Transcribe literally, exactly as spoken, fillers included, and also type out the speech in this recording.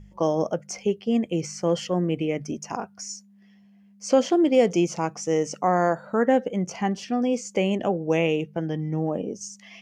goal of taking a social media detox. Social media detoxes are heard of intentionally staying away from the noise